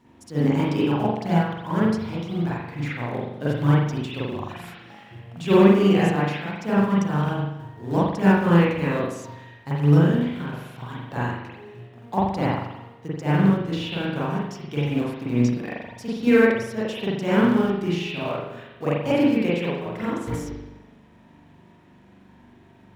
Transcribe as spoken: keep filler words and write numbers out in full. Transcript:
and in opt-out, I'm taking back control of my digital life. Join me as I track down my data, lock down my accounts, and learn how to fight back. Opt out, the Download This Show guide to getting off the internet. To hear it, search for Download This Show wherever you get your podcasts.